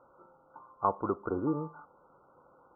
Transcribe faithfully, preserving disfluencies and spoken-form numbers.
అప్పుడు ప్రవీణ్